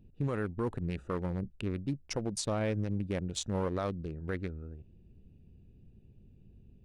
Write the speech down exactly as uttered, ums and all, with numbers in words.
He muttered brokenly for a moment, gave a deep troubled sigh, and then began to snore loudly and regularly.